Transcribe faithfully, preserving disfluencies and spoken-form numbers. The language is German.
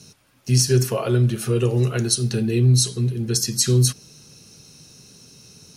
Dies wird vor allem die Förderung eines Unternehmens und Investitions